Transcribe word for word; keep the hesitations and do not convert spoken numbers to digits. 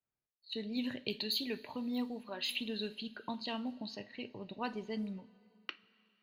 Ce livre est aussi le premier ouvrage philosophique entièrement consacré aux droits des animaux.